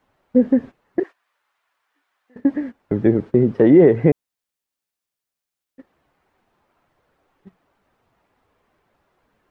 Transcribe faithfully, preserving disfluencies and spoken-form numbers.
Fifty fifty चाहिए।